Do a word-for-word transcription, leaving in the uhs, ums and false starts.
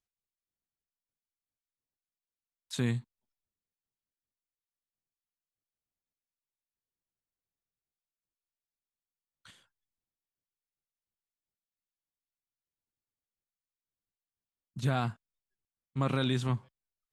Sí. Ya, más realismo.